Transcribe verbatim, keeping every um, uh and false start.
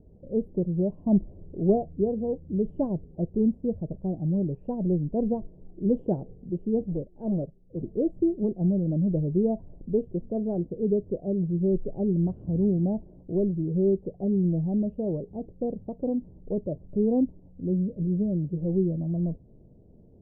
استرجاعهم ويرجعوا للشعب التونسي، خاطر قال أموال الشعب لازم ترجع للشعب باش يصدر أمر رئاسي، والأموال المنهوبة هذه باش تسترجع لفائدة الجهات المحرومة والجهات المهمشة والأكثر فقرا وتفقيرا، لجان جهوية نورمالمون